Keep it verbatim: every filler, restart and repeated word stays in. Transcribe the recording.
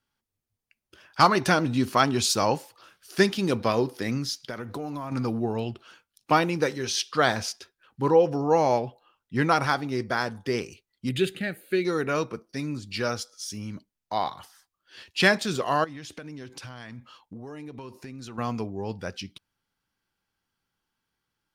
How many times do you find yourself thinking about things that are going on in the world, finding that you're stressed, but overall, you're not having a bad day? You just can't figure it out, but things just seem off. Chances are you're spending your time worrying about things around the world that you